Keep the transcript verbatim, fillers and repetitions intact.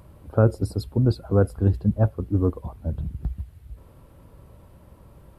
Ebenfalls ist das Bundesarbeitsgericht in Erfurt übergeordnet.